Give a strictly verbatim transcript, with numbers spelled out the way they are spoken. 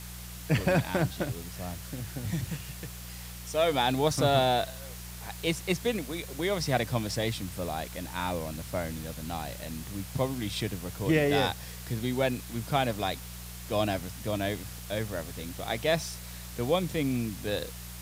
So, man, what's uh? It's it's been we we obviously had a conversation for like an hour on the phone the other night, and we probably should have recorded yeah, that because yeah. we went we've kind of like gone over gone over over everything. But I guess the one thing that